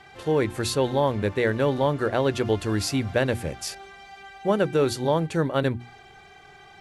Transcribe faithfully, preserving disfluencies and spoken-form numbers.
employed for so long that they are no longer eligible to receive benefits. One of those long-term unemployed